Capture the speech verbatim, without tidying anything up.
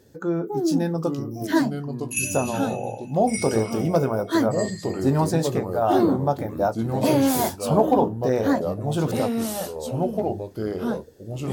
いちねんの時に、実はあの、モントレーと今でもやってるあの、全日本選手権が群馬県であって、その頃って面白くてあって、その頃って面白い。